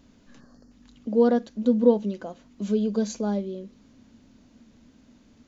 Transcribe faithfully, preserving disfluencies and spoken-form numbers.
город дубровников в югославии